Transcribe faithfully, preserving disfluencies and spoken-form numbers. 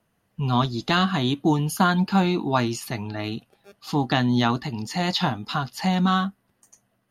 我依家喺半山區衛城里，附近有停車場泊車嗎